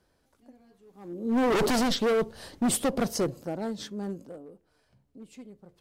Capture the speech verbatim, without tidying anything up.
Ну, отыз жашка вот не сто процентно. Раньше мен ничего не пропускала.